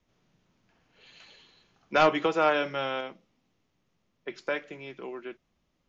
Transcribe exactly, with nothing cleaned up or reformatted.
Now, because I am uh, expecting it over the